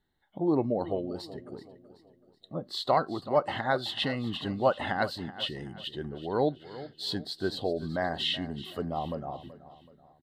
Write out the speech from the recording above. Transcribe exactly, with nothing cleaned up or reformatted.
a little more holistically. Let's start with what has changed and what hasn't changed in the world since this whole mass shooting phenomenon